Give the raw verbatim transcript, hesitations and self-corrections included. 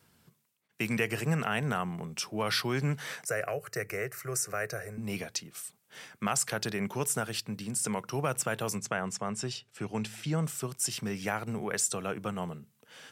Wegen der geringen Einnahmen und hoher Schulden sei auch der Geldfluss weiterhin negativ. Musk hatte den Kurznachrichtendienst im Oktober zweitausendzweiundzwanzig für rund vierundvierzig Milliarden U S-Dollar übernommen.